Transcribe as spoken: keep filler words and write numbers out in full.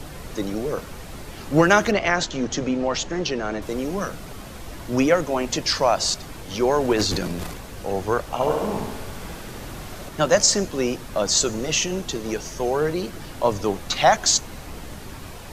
than you were. We're not going to ask you to be more stringent on it than you were. We are going to trust your wisdom over our own. Now, that's simply a submission to the authority of the text